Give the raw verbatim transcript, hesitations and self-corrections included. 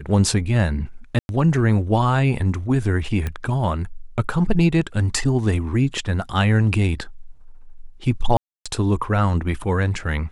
once again, and wondering why and whither he had gone, accompanied it until they reached an iron gate. He paused to look round before entering.